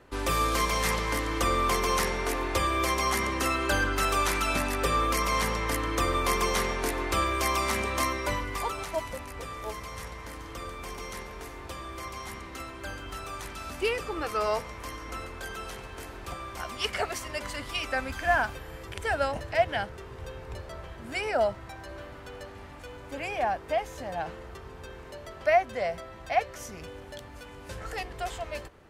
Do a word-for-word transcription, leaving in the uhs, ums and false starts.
Τι έχουμε εδώ? Βγήκαμε στην εξοχή, τα μικρά. Κοίτα εδώ, ένα, δύο, τρία, τέσσερα, πέντε, έξι. Αχ, είναι τόσο μικρό.